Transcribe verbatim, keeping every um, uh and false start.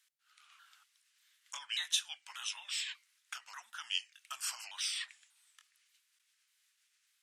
El viatge al peresós, que per un camí en fa dos.